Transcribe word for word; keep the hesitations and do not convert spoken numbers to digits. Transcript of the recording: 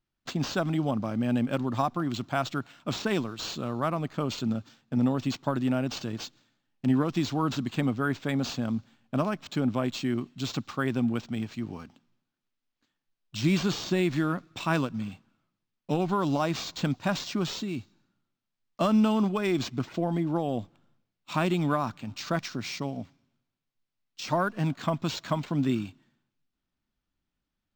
nineteen seventy-one by a man named Edward Hopper. He was a pastor of sailors uh, right on the coast in the, in the northeast part of the United States. And he wrote these words that became a very famous hymn. And I'd like to invite you just to pray them with me if you would. Jesus, Savior, pilot me over life's tempestuous sea. Unknown waves before me roll, hiding rock and treacherous shoal. Chart and compass come from thee.